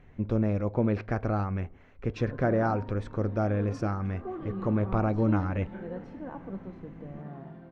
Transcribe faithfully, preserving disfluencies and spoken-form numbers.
nero come il catrame, che cercare altro e scordare l'esame è come paragonare